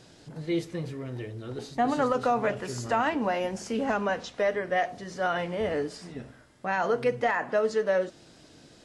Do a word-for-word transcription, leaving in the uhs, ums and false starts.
These things were in there. No, this is, I'm going to look over at the Steinway and see how much better that design is. Yeah. Wow, look at that. Those are those